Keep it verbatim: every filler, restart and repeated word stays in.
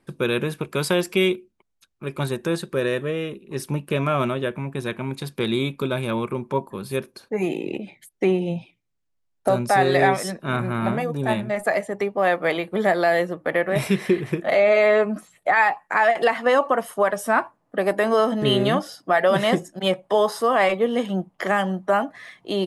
Superhéroes, porque vos sabes que el concepto de superhéroe es muy quemado, ¿no? Ya como que sacan muchas películas y aburre un poco, ¿cierto? Sí, sí, total. A Entonces, mí no ajá, me gustan dime. esa- ese tipo de películas, la de superhéroes. Eh, a, a ver, las veo por fuerza, porque tengo dos Sí. niños, varones, mi esposo, a ellos les encantan.